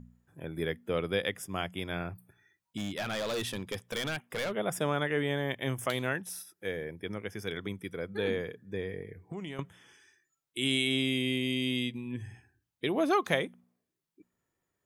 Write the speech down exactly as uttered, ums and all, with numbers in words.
el director de Ex Machina y Annihilation, que estrena creo que la semana que viene en Fine Arts. Eh, entiendo que sí sería el veintitrés de, de junio. Y it was okay.